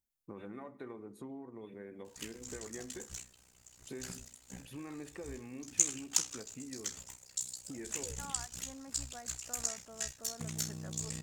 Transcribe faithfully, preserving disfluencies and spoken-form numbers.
los del norte, los del sur, los del occidente, oriente. Entonces, es una mezcla de muchos, muchos platillos. Y eso... No, aquí en México hay todo, todo, todo lo que se te ocurre.